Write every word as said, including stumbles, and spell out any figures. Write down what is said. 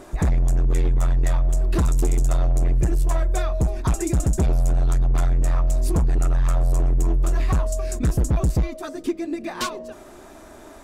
I ain't on the way right now. Cop teams up, we finna swerve out. I be on the beach, feeling like I'm burned out. Smoking on the house, on the roof of the house. Master Roshi tried to kick a nigga out.